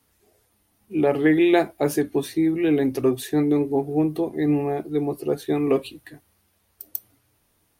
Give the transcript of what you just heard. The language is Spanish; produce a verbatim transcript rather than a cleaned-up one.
La regla hace posible la introducción de un conjunto en una demostración lógica.